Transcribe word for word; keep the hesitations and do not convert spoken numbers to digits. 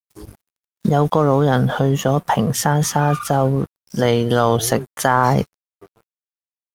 有個老人去左屏山沙洲利路食齋